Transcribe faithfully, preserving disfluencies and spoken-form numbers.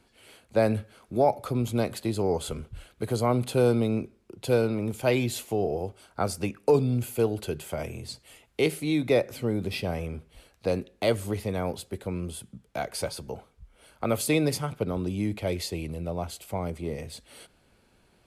then what comes next is awesome, because I'm terming terming phase four as the unfiltered phase. If you get through the shame, then everything else becomes accessible. And I've seen this happen on the U K scene in the last five years.